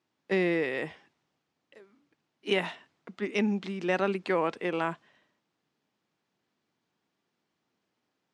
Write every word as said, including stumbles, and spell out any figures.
øh, ja, enten blive latterliggjort, eller